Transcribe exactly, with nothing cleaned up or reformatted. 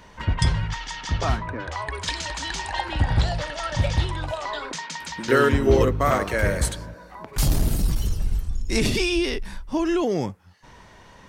Podcast. Dirty Water Podcast. Hold on.